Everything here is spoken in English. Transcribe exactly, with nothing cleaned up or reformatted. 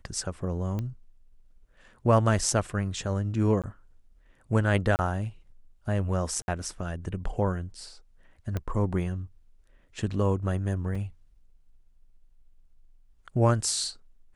to suffer alone? While my suffering shall endure, when I die, I am well satisfied that abhorrence and opprobrium should load my memory. Once,